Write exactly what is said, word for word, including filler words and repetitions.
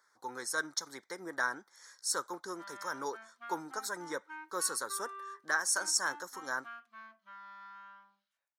của người dân trong dịp Tết Nguyên đán, Sở Công Thương thành phố Hà Nội cùng các doanh nghiệp, cơ sở sản xuất đã sẵn sàng các phương án